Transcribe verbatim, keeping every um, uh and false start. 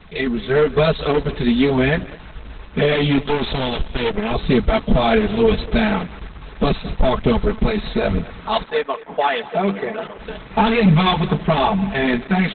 a reserve bus over to the U N. There, you do us all a favor, and I'll see about quieting Lewis down. Bus is parked over at place seven. I'll say about quiet. Okay. I'll get involved with the problem, and thanks.